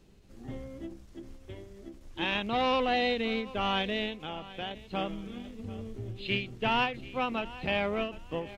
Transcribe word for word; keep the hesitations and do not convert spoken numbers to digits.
An old lady died in a bathtub. She died from a terrible